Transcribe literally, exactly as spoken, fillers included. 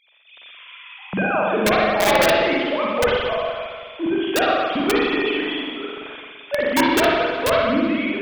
Now to my already one horsepower, with a stout two-inch entry. Thank you, that's what you need.